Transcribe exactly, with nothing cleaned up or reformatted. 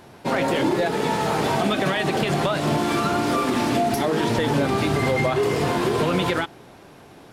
Right there. Yeah. I'm looking right at the kid's butt. I was just taping them people go by. Well, let me get around.